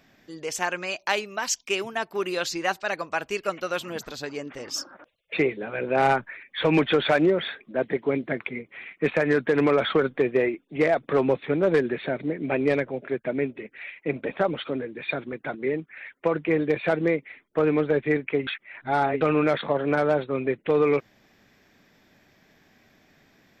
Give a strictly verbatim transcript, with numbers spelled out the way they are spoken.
El desarme, hay más que una curiosidad para compartir con todos nuestros oyentes. Sí, la verdad, son muchos años. Date cuenta que este año tenemos la suerte de ya promocionar el desarme. Mañana concretamente empezamos con el desarme también, porque el desarme podemos decir que hay, son unas jornadas donde todos los